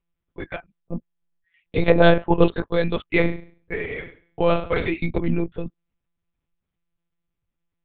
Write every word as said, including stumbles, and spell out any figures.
En general, el fútbol se juega en dos tiempos de cuarenta y cinco minutos.